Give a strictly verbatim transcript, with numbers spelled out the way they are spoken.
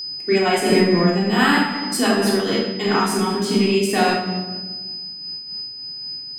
realize that you're more than that. So that was really an awesome opportunity. So